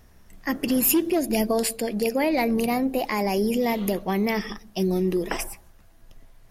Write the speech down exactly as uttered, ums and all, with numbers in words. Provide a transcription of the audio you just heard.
A principios de agosto llegó el almirante a la isla de Guanaja, en Honduras.